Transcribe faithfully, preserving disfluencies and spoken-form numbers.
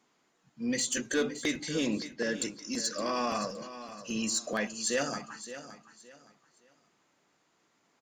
Mister Guppy thinks that is all. He is quite sure.